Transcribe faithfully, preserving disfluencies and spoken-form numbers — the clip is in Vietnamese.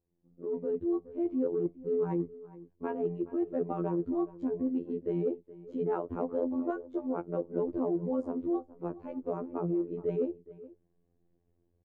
Đối với thuốc hết hiệu lực lưu hành, ban hành nghị quyết về bảo đảm thuốc, trang thiết bị y tế, chỉ đạo tháo gỡ vướng mắc trong hoạt động đấu thầu mua sắm thuốc và thanh toán bảo hiểm y tế.